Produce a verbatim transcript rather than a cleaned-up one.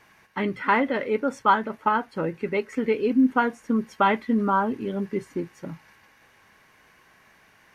Ein Teil der Eberswalder Fahrzeuge wechselte ebenfalls zum zweiten Mal ihren Besitzer.